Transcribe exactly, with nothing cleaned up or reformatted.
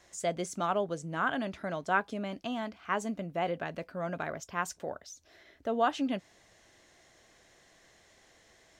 said this model was not an internal document and hasn't been vetted by the coronavirus task force. The Washington